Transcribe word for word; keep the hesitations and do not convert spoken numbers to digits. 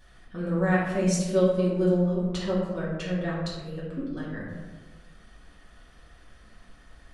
And the rat-faced, filthy little hotel clerk turned out to be a bootlegger.